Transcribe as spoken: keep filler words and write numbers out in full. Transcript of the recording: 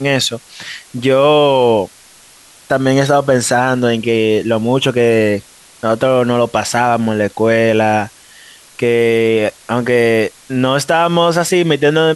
eso. Yo también he estado pensando en que lo mucho que nosotros no lo pasábamos en la escuela, que aunque no estábamos así metiendo